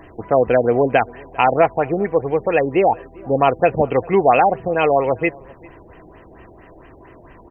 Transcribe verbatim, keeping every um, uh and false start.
Gustavo traer de vuelta a Rafa Yumi, por supuesto la idea de marcharse a otro club, al Arsenal o algo así,